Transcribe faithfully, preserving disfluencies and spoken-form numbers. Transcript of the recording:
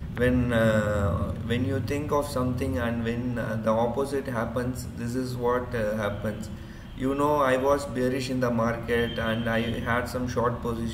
When uh, when you think of something and when uh, the opposite happens, this is what uh, happens. You know, I was bearish in the market and I had some short position